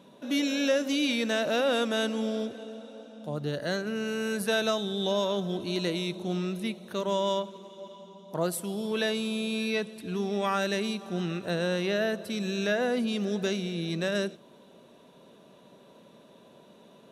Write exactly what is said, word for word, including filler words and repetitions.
بالذين آمنوا قد أنزل الله إليكم ذكرا رسولا يتلو عليكم آيات الله مبينات